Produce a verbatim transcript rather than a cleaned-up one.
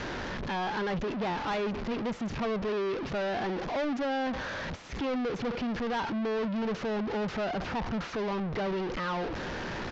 Uh, and I think, yeah, I think this is probably for an older skin that's looking for that more uniform, or for a proper full-on going out